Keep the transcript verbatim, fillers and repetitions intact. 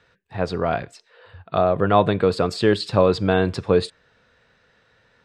has arrived. Uh, Renaud then goes downstairs to tell his men to place